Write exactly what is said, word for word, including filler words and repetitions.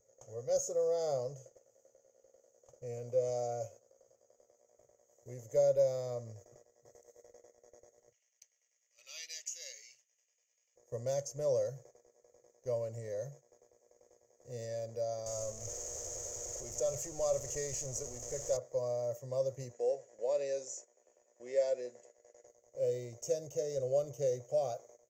we're messing around, and uh, we've got um, a nine X A from Max Miller going here, and um, we've done a few modifications that we picked up uh, from other people. One is we added a ten K and a one K pot